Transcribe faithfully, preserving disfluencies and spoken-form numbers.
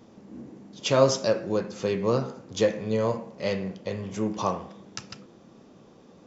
Charles Edward Faber Jack Neo and Andrew Phang